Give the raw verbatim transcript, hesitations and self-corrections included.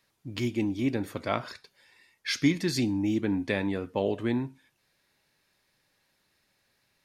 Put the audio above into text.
Gegen jeden Verdacht spielte sie neben Daniel Baldwin